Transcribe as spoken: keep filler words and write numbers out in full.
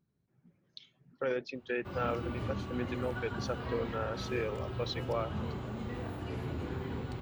Roeddet ti'n dweud na fyddwn ni falle mynd i nofio dydd Sadwrn a Sul a plas i gwallt.